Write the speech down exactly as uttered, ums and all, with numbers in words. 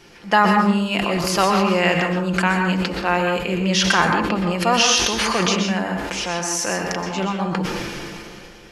Dawni ojcowie dominikanie tutaj mieszkali, ponieważ tu wchodzimy przez tą zieloną budowę.